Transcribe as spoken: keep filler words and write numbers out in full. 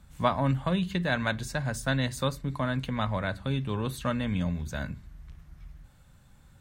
و آنهایی که در مدرسه هستند احساس می‌کنند که مهارت‌های درست را نمی‌آموزند.